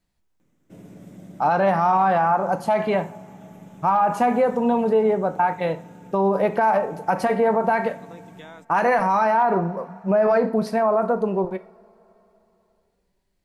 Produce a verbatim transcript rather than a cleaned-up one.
अरे हाँ यार, अच्छा किया। हाँ अच्छा किया तुमने मुझे ये बता के। तो एक का अच्छा किया बता के। पता है कि क्या। अरे हाँ यार, मैं वही पूछने वाला था तुमको कि